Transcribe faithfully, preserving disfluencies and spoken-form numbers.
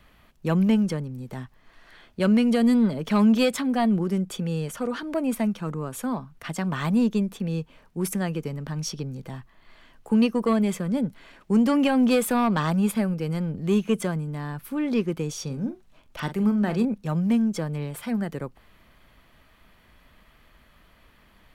연맹전입니다. 연맹전은 경기에 참가한 모든 팀이 서로 한 번 이상 겨루어서 가장 많이 이긴 팀이 우승하게 되는 방식입니다. 국립국어원에서는 운동 경기에서 많이 사용되는 리그전이나 풀리그 대신 다듬은 말인 연맹전을 사용하도록